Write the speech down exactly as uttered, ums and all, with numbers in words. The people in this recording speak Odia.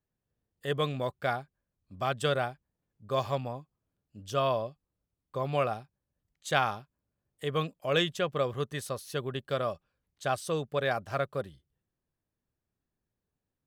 ଏବଂ ମକା, ବାଜରା, ଗହମ, ଯଅ, କମଳା, ଚା' ଏବଂ ଅଳେଇଚ ପ୍ରଭୃତି ଶସ୍ୟଗୁଡ଼ିକର ଚାଷ ଉପରେ ଆଧାର କରି